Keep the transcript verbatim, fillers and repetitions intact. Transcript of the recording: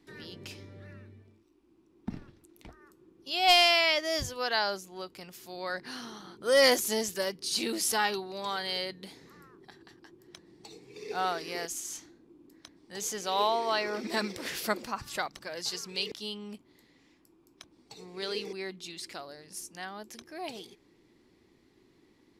Weak. Yeah, this is what I was looking for. This is the juice I wanted. Oh, yes. This is all I remember from Pop Tropica. It's just making really weird juice colors. Now it's gray.